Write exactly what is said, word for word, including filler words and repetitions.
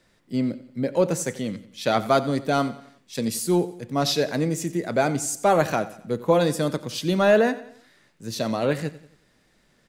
עם מאות עסקים שעבדנו איתם, שניסו את מה שאני ניסיתי, הבעיה מספר אחת בכל הניסיונות הכושלים האלה, זה שהמערכת